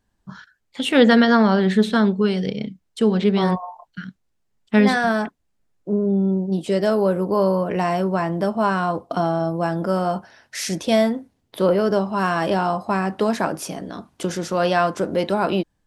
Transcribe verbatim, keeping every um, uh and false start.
它确实在麦当劳里是算贵的耶，就我这边啊，它是那嗯，你觉得我如果来玩的话，呃，玩个十天左右的话，要花多少钱呢？就是说要准备多少预？